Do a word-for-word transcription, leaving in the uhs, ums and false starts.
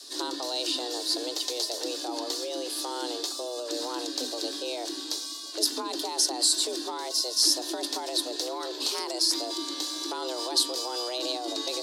compilation of some interviews that we thought were really fun and cool that we wanted people to hear. This podcast has two parts. It's the first part is with Norm Pattis, the founder of Westwood One Radio, the biggest